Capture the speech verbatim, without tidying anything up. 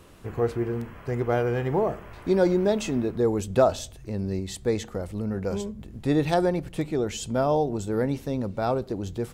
Of course, we didn't think about it anymore. You know, you mentioned that there was dust in the spacecraft, lunar dust. Mm-hmm. Did it have any particular smell? Was there anything about it that was different?